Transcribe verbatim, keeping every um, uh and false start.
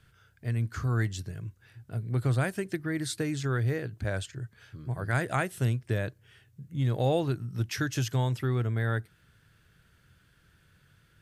and encourage them. Uh, because I think the greatest days are ahead, Pastor mm-hmm. Mark. I, I think that, you know, all that the church has gone through in America,